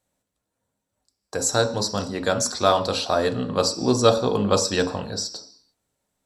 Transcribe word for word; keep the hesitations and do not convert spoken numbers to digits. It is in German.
Deshalb muss man hier ganz klar unterscheiden, was Ursache und was Wirkung ist.